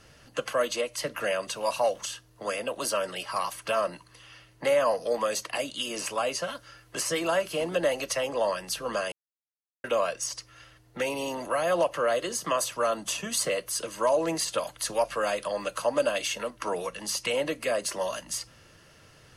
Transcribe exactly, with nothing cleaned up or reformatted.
The project had ground to a halt when it was only half done. Now, almost eight years later, the Sea Lake and Manangatang lines remain standardised, meaning rail operators must run two sets of rolling stock to operate on the combination of broad and standard gauge lines.